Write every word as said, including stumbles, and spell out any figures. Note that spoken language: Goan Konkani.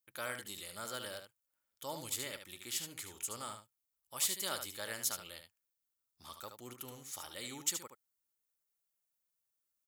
कार्ड दिलें ना जाल्यार तो म्हजें ऍप्लिकेशन घेवचो ना अशें त्या अधिकाऱ्यान सांगलें. म्हाका परतून फाल्यां येवचें पडटलें.